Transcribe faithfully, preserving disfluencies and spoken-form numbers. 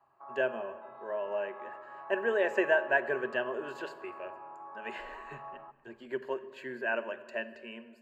demo were all like, and really I say that that good of a demo, it was just FIFA. I mean, like you could pl- choose out of like ten teams